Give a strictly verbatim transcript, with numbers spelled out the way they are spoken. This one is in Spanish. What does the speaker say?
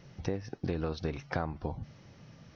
de los del campo.